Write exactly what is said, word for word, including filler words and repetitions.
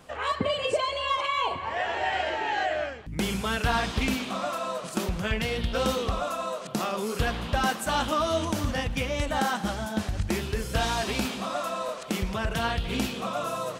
आपली निशाणी आहे. मी मराठी जो म्हणे तो भाऊ रक्ताचा होऊन गेला. दिलदारी ही मराठी